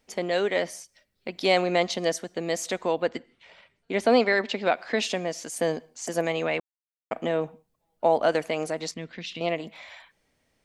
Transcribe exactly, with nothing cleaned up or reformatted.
to notice, again, we mentioned this with the mystical, but the, you know, something very particular about Christian mysticism anyway. I don't know all other things. I just know Christianity.